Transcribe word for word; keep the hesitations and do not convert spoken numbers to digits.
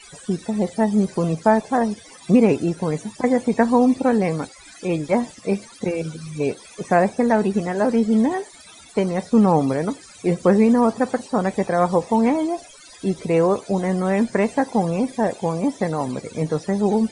Payasitas, esa es mi Funifa, ¿sabes? Mire, y con esas payasitas hubo un problema. Ellas, este, eh, sabes que la original, la original tenía su nombre, ¿no? Y después vino otra persona que trabajó con ella y creó una nueva empresa con esa, con ese nombre. Entonces hubo un